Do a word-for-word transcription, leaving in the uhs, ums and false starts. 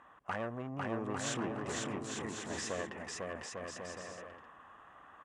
I only need a little sleep, I said, I said, I said, I said.